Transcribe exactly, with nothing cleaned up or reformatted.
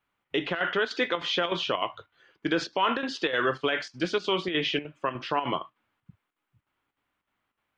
A characteristic of shell shock, the despondent stare reflects disassociation from trauma.